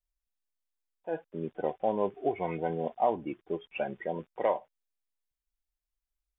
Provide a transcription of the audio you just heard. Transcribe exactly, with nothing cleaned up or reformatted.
Test mikrofonu w urządzeniu Audictus Champion Pro.